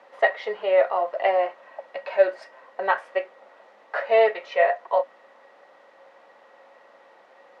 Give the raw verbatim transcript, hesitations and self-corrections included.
section here of a, a coat, and that's the curvature of